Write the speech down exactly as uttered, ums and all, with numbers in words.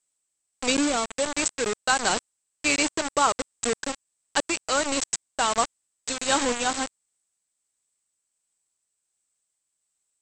ਮੇਰੀ ਆਮਦਨ ਦੇ ਸਰੋਤਾਂ ਨਾਲ ਕਿਹੜੇ ਸੰਭਾਵਿਤ ਜੋਖਮ ਅਤੇ ਅਨਿਸ਼ਚਿਤਤਾਵਾਂ ਜੁੜੀਆਂ ਹੋਈਆਂ ਹਨ।